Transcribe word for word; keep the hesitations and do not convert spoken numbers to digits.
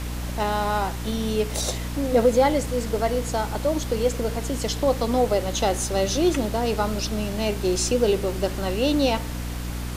И в идеале здесь говорится о том, что если вы хотите что-то новое начать в своей жизни, да, и вам нужны энергия и сила, либо вдохновение,